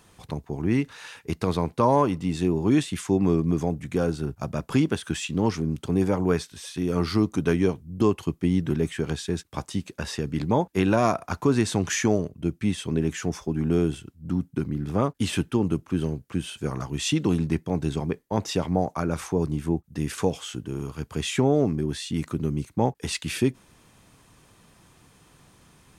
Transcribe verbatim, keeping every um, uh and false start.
important pour lui. Et de temps en temps, il disait aux Russes, il faut me, me vendre du gaz à bas prix parce que sinon, je vais me tourner vers l'Ouest. C'est un jeu que d'ailleurs d'autres pays de l'ex-U R S S pratiquent assez habilement. Et là, à cause des sanctions, depuis son élection frauduleuse d'août deux mille vingt, il se tourne de plus en plus vers la Russie, dont il dépend désormais entièrement à la fois au niveau des forces de répression, mais aussi économiquement. Et ce qui fait